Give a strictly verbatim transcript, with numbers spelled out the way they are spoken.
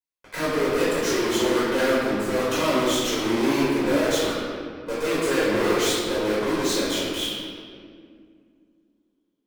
A company of infantry was ordered down from Fort Thomas to relieve the garrison, but they fared worse than their predecessors.